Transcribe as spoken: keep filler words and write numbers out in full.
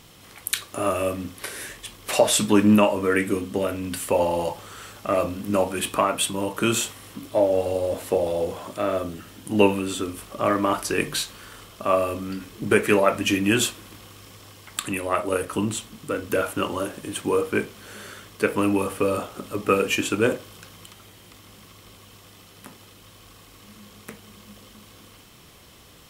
Um, it's possibly not a very good blend for um, novice pipe smokers or for um, lovers of aromatics, um, but if you like Virginias and you like Lakelands, then definitely it's worth it. Definitely worth a, a purchase of it.